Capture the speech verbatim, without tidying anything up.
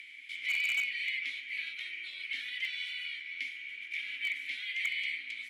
Él no te abandonará, nunca dejaremos